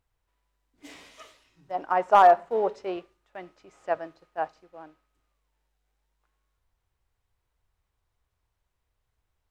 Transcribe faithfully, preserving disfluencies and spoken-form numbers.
Then Isaiah forty, twenty-seven to thirty-one.